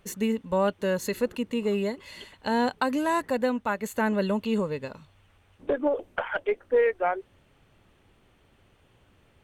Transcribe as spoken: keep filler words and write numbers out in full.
ਇਸ ਦੀ ਬਹੁਤ ਸਿਫਤ ਕੀਤੀ ਗਈ ਹੈ। ਅਗਲਾ ਕਦਮ ਪਾਕਿਸਤਾਨ ਵੱਲੋਂ ਕੀ ਹੋਵੇਗਾ? ਦੇਖੋ, ਇੱਕ ਤੇ ਗੱਲ